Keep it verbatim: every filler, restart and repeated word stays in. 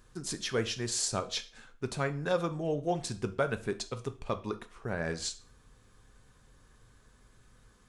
The situation is such that I never more wanted the benefit of the public prayers.